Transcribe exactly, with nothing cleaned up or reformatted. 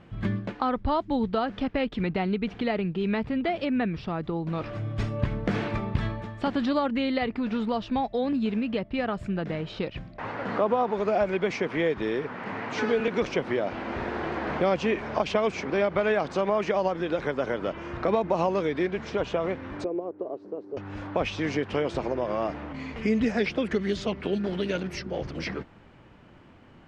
Arpa, buğda, kəpək kimi dənli bitkilərin qiymətində enmə müşahidə olunur. Satıcılar deyirlər ki, ucuzlaşma on iyirmi qəpik arasında dəyişir. Qabaq buğda əlli beş qəpiyə idi, düşüb indi qırx qəpiyə. Yəni ki, aşağı düşüb də, yəni belə yaxcamağı ki, alabilir dəxir-dəxirdə. Qabaq bahalıq idi, indi düşür aşağı. Cəmaat da asla-asla başlayır ki, toya saxlamağa. İndi səksən qəpiyə satdığım buğda gəlib düşüb altmış qəpiyə.